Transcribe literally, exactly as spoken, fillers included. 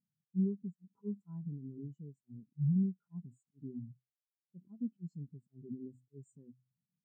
and will present Pool five in the Marie-José and Henry Kravis Stadium. The publication presented in the Space Search